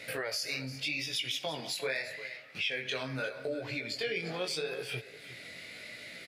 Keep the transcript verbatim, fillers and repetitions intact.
for us in Jesus' response, where he showed John that all he was doing was a,